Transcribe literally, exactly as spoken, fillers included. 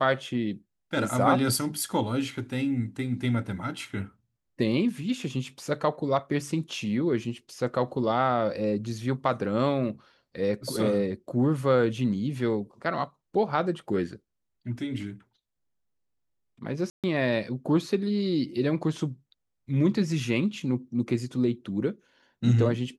parte Pera, exata. avaliação psicológica tem, tem, tem matemática? Tem, vixe, a gente precisa calcular percentil, a gente precisa calcular é, desvio padrão, é, cu- Só, é, curva de nível, cara, uma porrada de coisa. entendi. Mas assim, é, o curso ele, ele é um curso muito exigente no, no quesito leitura, então a Uhum. gente